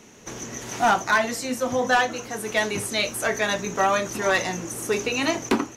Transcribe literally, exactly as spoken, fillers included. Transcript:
Um, I just use the whole bag because, again, these snakes are going to be burrowing through it and sleeping in it.